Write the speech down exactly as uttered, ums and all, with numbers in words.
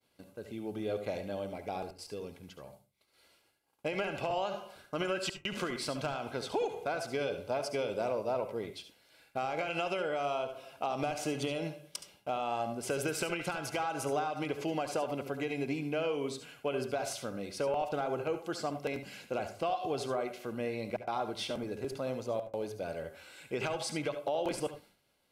that he will be okay, knowing my God is still in control. Amen, Paula. Let me let you, you preach sometime, because whew, that's good. That's good. That'll that'll preach. Uh, I got another uh, uh, message in um, that says this: so many times God has allowed me to fool myself into forgetting that he knows what is best for me. So often I would hope for something that I thought was right for me, and God would show me that his plan was always better. It helps me to always look